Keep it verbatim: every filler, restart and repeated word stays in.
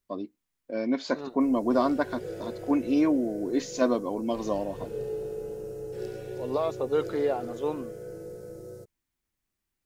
دي آه، نفسك مم. تكون موجودة عندك هت... هتكون ايه، وايه السبب او المغزى وراها؟ والله يا صديقي، أنا أظن